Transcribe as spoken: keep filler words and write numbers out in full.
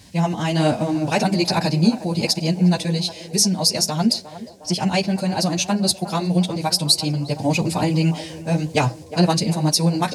Wir haben eine ähm, breit angelegte Akademie, wo die Expedienten natürlich Wissen aus erster Hand sich aneignen können. Also ein spannendes Programm rund um die Wachstumsthemen der Branche und vor allen Dingen ähm, ja, relevante Informationen,